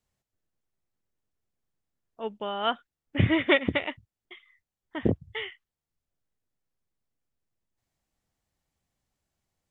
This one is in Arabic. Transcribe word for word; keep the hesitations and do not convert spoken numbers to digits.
اوبا.